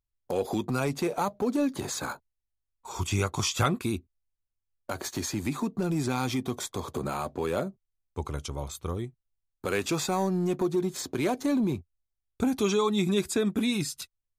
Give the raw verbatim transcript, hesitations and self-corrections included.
Ochutnajte a podeľte sa. Chutí ako šťanky. Ak ste si vychutnali zážitok z tohto nápoja, pokračoval stroj, prečo sa on nepodeliť s priateľmi? Pretože o nich nechcem prísť.